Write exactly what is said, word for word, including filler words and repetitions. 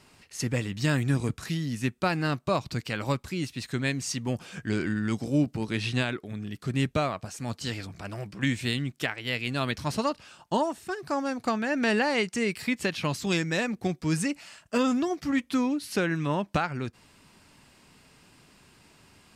C'est bel et bien une reprise, et pas n'importe quelle reprise, puisque même si bon, le, le groupe original, on ne les connaît pas, on va pas se mentir, ils ont pas non plus fait une carrière énorme et transcendante, enfin quand même, quand même, elle a été écrite cette chanson, et même composée un an plus tôt seulement par l'auteur.